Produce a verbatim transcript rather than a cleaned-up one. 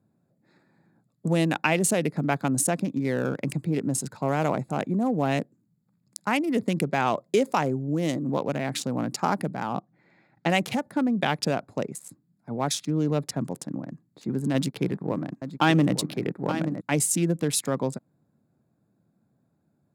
When I decided to come back on the second year and compete at Missus Colorado, I thought, you know what? I need to think about, if I win, what would I actually want to talk about? And I kept coming back to that place. I watched Julie Love Templeton win. She was an educated woman. Educated I'm an educated woman. woman. An ed- I see that there's struggles.